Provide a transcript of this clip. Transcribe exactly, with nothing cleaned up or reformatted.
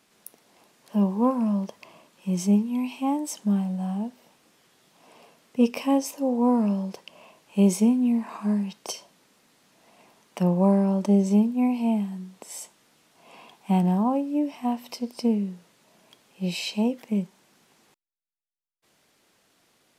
The world is in your hands, my love, because the world is in your heart. The world is in your hands, and all you have to do is shape it.